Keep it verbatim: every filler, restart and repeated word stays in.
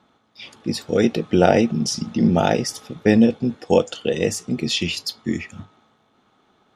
Bis heute bleiben sie die meistverwendeten Porträts in Geschichtsbüchern.